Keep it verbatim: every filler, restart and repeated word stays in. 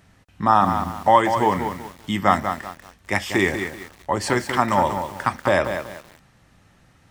Mam oedd hwn, ifanc, gellir, oesoedd canol, capel.